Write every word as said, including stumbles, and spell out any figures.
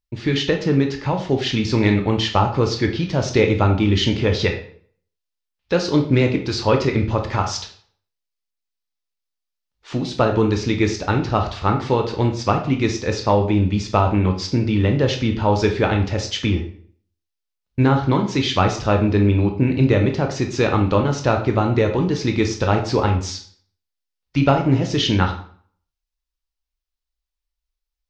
Für Städte mit Kaufhofschließungen und Sparkurs für Kitas der evangelischen Kirche. Das und mehr gibt es heute im Podcast. Fußball-Bundesligist Eintracht Frankfurt und Zweitligist S V Wien Wiesbaden nutzten die Länderspielpause für ein Testspiel. Nach neunzig schweißtreibenden Minuten in der Mittagshitze am Donnerstag gewann der Bundesligist drei zu eins. Die beiden hessischen Nach